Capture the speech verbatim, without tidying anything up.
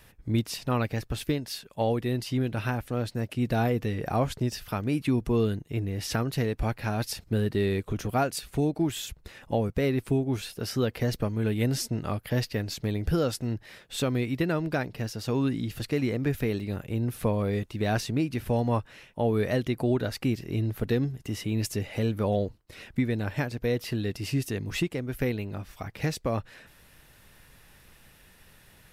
Mit navn er Kasper Svendt, og i denne time der har jeg fornøjelsen af at give dig et øh, afsnit fra Medieubåden, en øh, samtale-podcast med et øh, kulturelt fokus. Og bag det fokus, der sidder Kasper Møller Jensen og Christian Smelling Pedersen, som øh, i denne omgang kaster sig ud i forskellige anbefalinger inden for øh, diverse medieformer, og øh, alt det gode, der er sket inden for dem det seneste halve år. Vi vender her tilbage til øh, de sidste musikanbefalinger fra Kasper.